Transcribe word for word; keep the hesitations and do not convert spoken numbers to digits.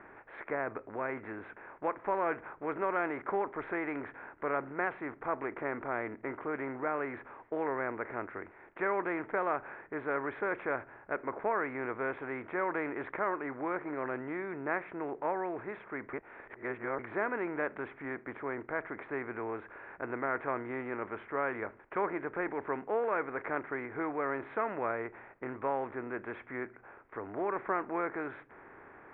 scab wages. What followed was not only court proceedings, but a massive public campaign, including rallies all around the country. Geraldine Feller is a researcher at Macquarie University. Geraldine is currently working on a new national oral history examining that dispute between Patrick Stevedores and the Maritime Union of Australia, talking to people from all over the country who were in some way involved in the dispute, from waterfront workers